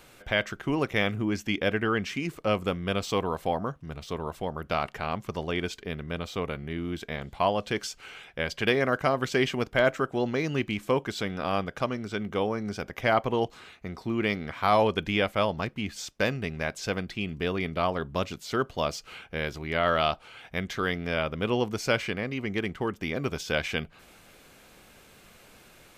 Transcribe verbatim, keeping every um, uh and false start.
Patrick Houlihan, who is the editor-in-chief of the Minnesota Reformer, Minnesota Reformer dot com, for the latest in Minnesota news and politics. As today in our conversation with Patrick, we'll mainly be focusing on the comings and goings at the Capitol, including how the D F L might be spending that seventeen billion dollars budget surplus as we are uh, entering uh, the middle of the session and even getting towards the end of the session.